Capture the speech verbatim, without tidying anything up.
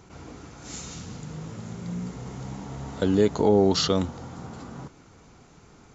олег ocean